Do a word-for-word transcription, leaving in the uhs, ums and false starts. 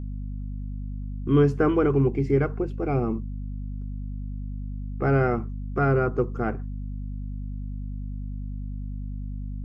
No es tan bueno como quisiera, pues, para, para, para tocar.